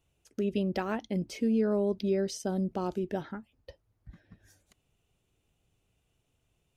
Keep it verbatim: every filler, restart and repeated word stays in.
leaving Dot and two-year-old year son Bobby behind.